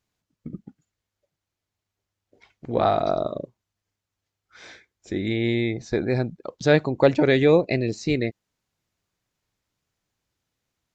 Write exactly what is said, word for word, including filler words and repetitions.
Wow. Sí, se dejan. ¿Sabes con cuál lloré yo? En el cine.